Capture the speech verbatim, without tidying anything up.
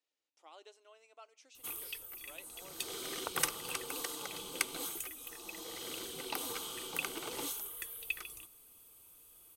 probably doesn't know anything about nutrition either, right? Or